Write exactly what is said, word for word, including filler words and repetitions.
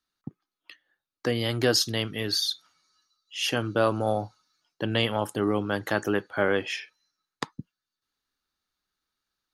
The youngest name is Chambelmont, the name of the Roman Catholic parish.